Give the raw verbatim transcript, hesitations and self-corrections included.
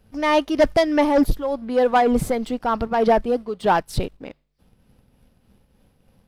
है कि रतन महल sloth beer wild century कहाँ पर पाई जाती है? गुजरात स्टेट में।